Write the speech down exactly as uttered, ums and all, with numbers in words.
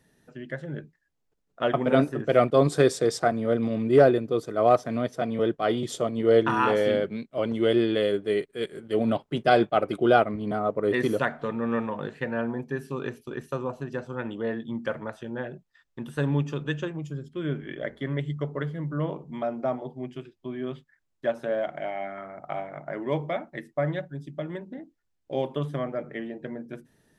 clasificaciones. Ah, pero, Algunas es... pero entonces es a nivel mundial, entonces la base no es a nivel país o a nivel, Ah, eh, sí. o nivel eh, de, eh, de un hospital particular ni nada por el estilo. Exacto, no, no, no. Generalmente eso, esto, estas bases ya son a nivel internacional. Entonces hay muchos, de hecho hay muchos estudios. Eh, Aquí en México, por ejemplo, mandamos muchos estudios, ya sea a, a- a Europa, a España principalmente, otros se mandan evidentemente